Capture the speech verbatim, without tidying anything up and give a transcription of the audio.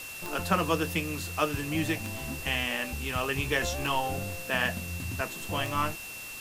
a ton of other things other than music, and you know, letting you guys know that that's what's going on.